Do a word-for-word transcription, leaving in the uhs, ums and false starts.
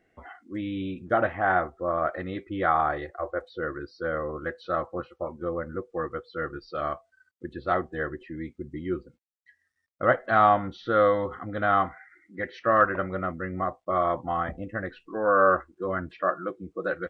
we gotta have uh, an A P I, a web service. So let's uh, first of all go and look for a web service uh, which is out there, which we could be using. All right, um, so I'm gonna get started. I'm gonna bring up uh, my Internet Explorer, go and start looking for that web